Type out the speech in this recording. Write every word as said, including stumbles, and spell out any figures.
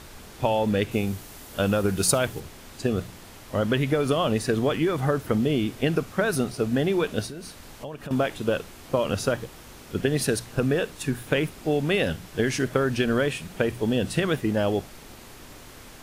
Paul making another disciple, Timothy. All right, but he goes on. He says, what you have heard from me in the presence of many witnesses. I want to come back to that thought in a second. But then he says, commit to faithful men. There's your third generation, faithful men. Timothy now will